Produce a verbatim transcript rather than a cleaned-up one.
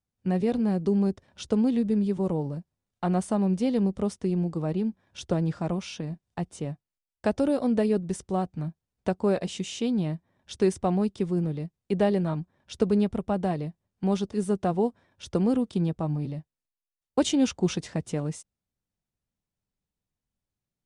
Наверное, думает, что мы любим его роллы, а на самом деле мы просто ему говорим, что они хорошие, а те, которые он дает бесплатно, такое ощущение, что из помойки вынули и дали нам, чтобы не пропадали, может из-за того, что мы руки не помыли. Очень уж кушать хотелось.